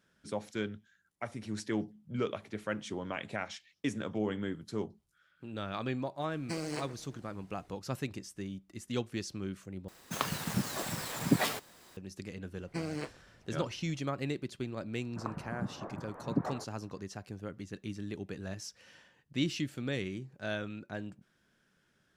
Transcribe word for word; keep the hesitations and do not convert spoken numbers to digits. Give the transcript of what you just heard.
often, I think he'll still look like a differential, and Matty Cash isn't a boring move at all. No, I mean, I'm. I was talking about him on Black Box. I think it's the it's the obvious move for anyone is to get in a Villa player. There's yeah. not a huge amount in it between like Mings and Cash. You could go. Konsa hasn't got the attacking threat, but he's a, he's a little bit less. The issue for me, um, and